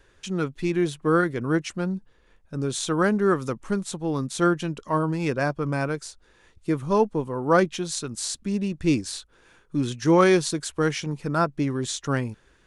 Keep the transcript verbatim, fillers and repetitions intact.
of Petersburg and Richmond and the surrender of the principal insurgent army at Appomattox give hope of a righteous and speedy peace whose joyous expression cannot be restrained.